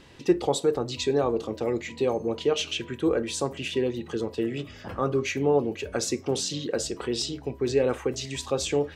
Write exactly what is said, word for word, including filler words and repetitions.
Évitez de transmettre un dictionnaire à votre interlocuteur bancaire, cherchez plutôt à lui simplifier la vie. Présentez-lui un document donc assez concis, assez précis, composé à la fois d'illustrations